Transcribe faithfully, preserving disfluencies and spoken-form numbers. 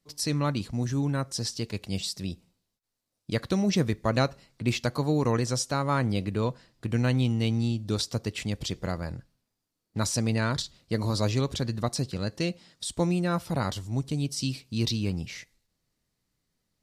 průvodci mladých mužů na cestě ke kněžství. Jak to může vypadat, když takovou roli zastává někdo, kdo na ní není dostatečně připraven? Na seminář, jak ho zažil před dvaceti lety, vzpomíná farář v Mutěnicích Jiří Jeniš.